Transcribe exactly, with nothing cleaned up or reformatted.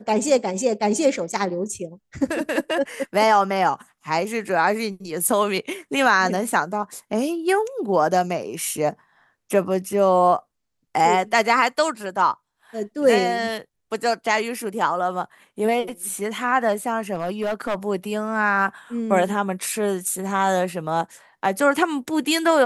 感谢感谢感谢手下留情。没有没有，还是主要是你聪明，立马能想到，哎，英国的美食，这不就，哎，大家还都知道，呃，对。嗯，不就炸鱼薯条了吗？因为其他的像什么约克布丁啊，或者嗯他们吃的其他的什么啊，就是他们布丁都有